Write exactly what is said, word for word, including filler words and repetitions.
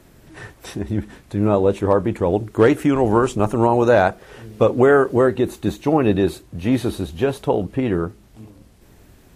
Do not let your heart be troubled. Great funeral verse, nothing wrong with that. But where, where it gets disjointed is Jesus has just told Peter,